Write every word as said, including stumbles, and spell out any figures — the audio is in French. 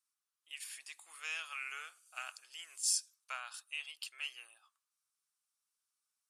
Il fut découvert le à Linz par Erich Meyer.